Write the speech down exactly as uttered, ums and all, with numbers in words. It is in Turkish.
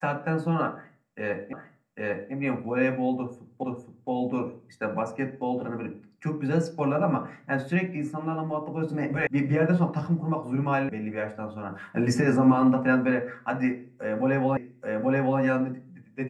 saatten sonra e, e, ne bileyim voleyboldur, futboldur, futboldur, işte basketboldur, hani böyle çok güzel sporlar ama yani sürekli insanlarla muhatap oluyorsun. Böyle bir, bir yerden sonra takım kurmak zulüm haline belli bir yaştan sonra. Hani lise zamanında falan böyle hadi e, voleybola e, voleybola yanında